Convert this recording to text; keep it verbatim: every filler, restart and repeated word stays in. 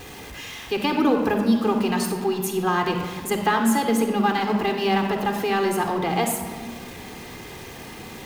Jaké budou první kroky nastupující vlády? Zeptám se designovaného premiéra Petra Fialy za O D S.